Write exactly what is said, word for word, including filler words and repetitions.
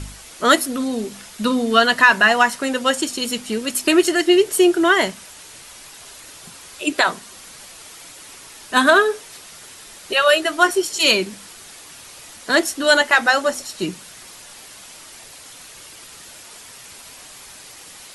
Antes do, do ano acabar, eu acho que eu ainda vou assistir esse filme. Esse filme é de dois mil e vinte e cinco, não é? Então. Aham. Uhum, eu ainda vou assistir ele. Antes do ano acabar, eu vou assistir.